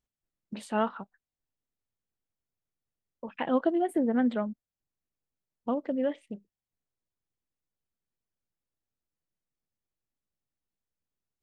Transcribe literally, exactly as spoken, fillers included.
بصراحة. وح- هو كان بيمثل زمان دراما. هو كان بيمثل.